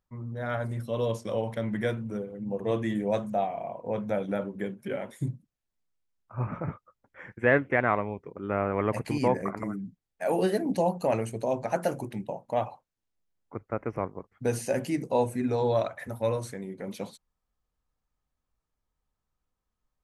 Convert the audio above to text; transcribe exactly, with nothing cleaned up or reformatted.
يعني خلاص، لا هو كان بجد المرة دي ودع ودع اللعب بجد يعني. زعلت يعني على موته، ولا ولا كنت أكيد متوقع إنه أكيد، هو غير متوقع ولا مش متوقع، حتى لو كنت متوقع. كنت هتزعل برضه؟ بس أكيد أه في اللي هو إحنا خلاص يعني كان شخص